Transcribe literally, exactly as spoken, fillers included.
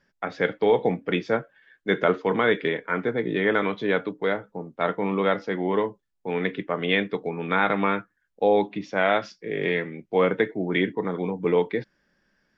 hacer todo con prisa, de tal forma de que antes de que llegue la noche ya tú puedas contar con un lugar seguro, con un equipamiento, con un arma, o quizás eh, poderte cubrir con algunos bloques